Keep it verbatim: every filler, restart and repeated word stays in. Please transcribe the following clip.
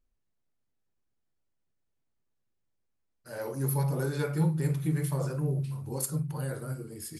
É, e o Fortaleza já tem um tempo que vem fazendo boas campanhas, né? Nesse